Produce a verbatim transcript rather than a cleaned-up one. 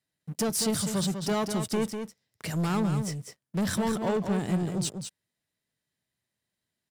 dat zeggen of als ik dat of dit. Ik helemaal niet. Ben gewoon open en ons